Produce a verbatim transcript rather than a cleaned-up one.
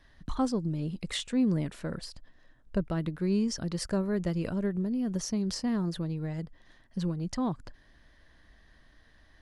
puzzled me extremely at first, but by degrees I discovered that he uttered many of the same sounds when he read as when he talked.